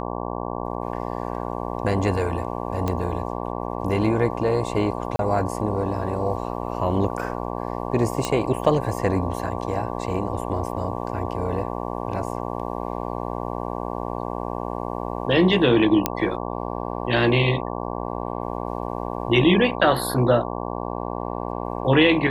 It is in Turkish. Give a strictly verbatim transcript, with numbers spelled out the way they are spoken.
Bence de öyle. Bence de öyle. Deli Yürek'le şeyi Kurtlar Vadisi'ni böyle hani o hamlık birisi şey ustalık eseri gibi sanki ya. Şeyin Osman Sınav sanki öyle biraz. Bence de öyle gözüküyor. Yani Deli Yürek de aslında oraya